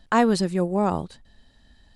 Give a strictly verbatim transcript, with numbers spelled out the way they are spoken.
I was of your world.